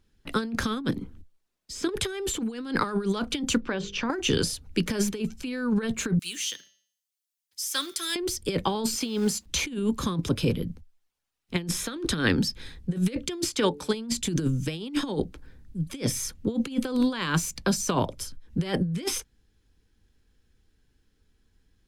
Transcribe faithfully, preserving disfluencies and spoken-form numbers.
uncommon. Sometimes women are reluctant to press charges because they fear retribution. Sometimes it all seems too complicated. And sometimes the victim still clings to the vain hope this will be the last assault, that this